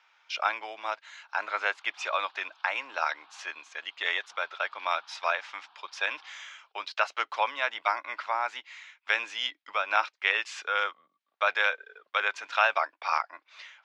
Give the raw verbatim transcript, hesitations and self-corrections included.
angehoben hat. Andererseits gibt es ja auch noch den Einlagenzins. Der liegt ja jetzt bei drei Komma fünfundzwanzig Prozent. Und das bekommen ja die Banken quasi, wenn sie über Nacht Geld äh, bei der, bei der Zentralbank parken.